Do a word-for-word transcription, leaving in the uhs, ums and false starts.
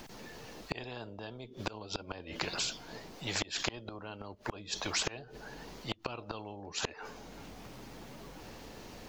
Era endèmic de les Amèriques i visqué durant el Plistocè i part de l'Holocè.